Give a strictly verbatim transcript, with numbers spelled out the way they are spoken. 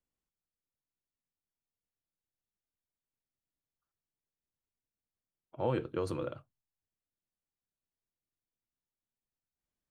哦，有有什么的？